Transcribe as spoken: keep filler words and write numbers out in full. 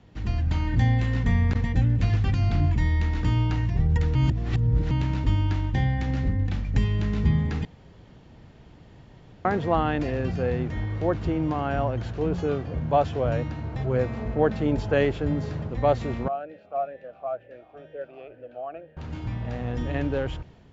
Orange Line is a fourteen mile exclusive busway with fourteen stations. The buses run starting at approximately three thirty-eight in the morning and end their